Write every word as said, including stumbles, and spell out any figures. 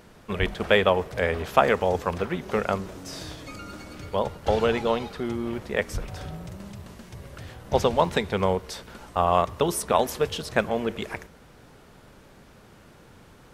to bait out a fireball from the Reaper and, well, already going to the exit. Also, one thing to note, uh, those skull switches can only be activated